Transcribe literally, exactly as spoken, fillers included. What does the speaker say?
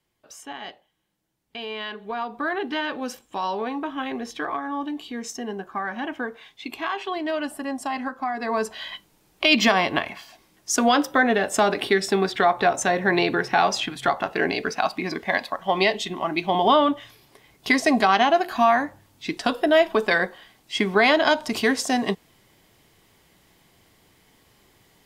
upset. And while Bernadette was following behind Mister Arnold and Kirsten in the car ahead of her, she casually noticed that inside her car there was a giant knife. So once Bernadette saw that Kirsten was dropped outside her neighbor's house, she was dropped off at her neighbor's house because her parents weren't home yet and she didn't want to be home alone, Kirsten got out of the car, she took the knife with her, she ran up to Kirsten and